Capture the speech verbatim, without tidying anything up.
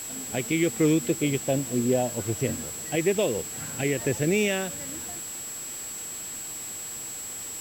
aquellos productos que ellos están hoy día ofreciendo. Hay de todo, hay artesanía,